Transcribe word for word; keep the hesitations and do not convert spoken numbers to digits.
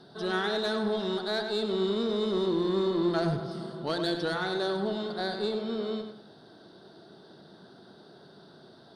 نجعلهم أئمة ونجعلهم أئمة